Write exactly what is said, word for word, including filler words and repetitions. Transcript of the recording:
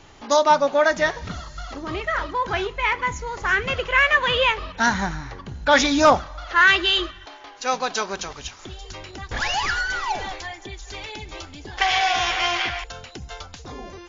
दो भागो कोड़ा चे धोने का वो वहीं पे है, बस वो सामने दिख रहा है ना वही है। हाँ हाँ कौशी यो हाँ यही चौको चौको चौको चौको